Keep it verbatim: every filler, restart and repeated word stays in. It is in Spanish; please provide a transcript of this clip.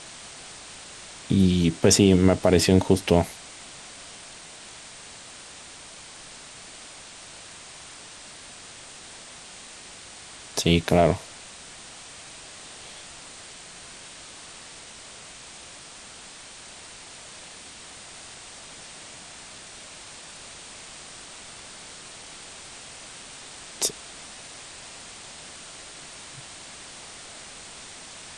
Y pues sí, me pareció injusto. Sí, claro.